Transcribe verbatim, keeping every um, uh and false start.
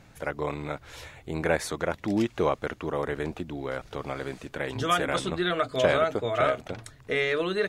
Dragon ingresso gratuito, apertura ore ventidue, attorno alle ventitré inizieranno. Giovanni, posso dire una cosa certo, ancora? Certo. Eh, volevo dire